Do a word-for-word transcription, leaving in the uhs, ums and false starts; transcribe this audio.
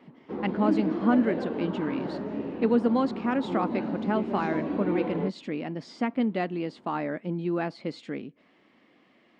and causing hundreds of injuries. It was the most catastrophic hotel fire in Puerto Rican history and the second deadliest fire in U S history.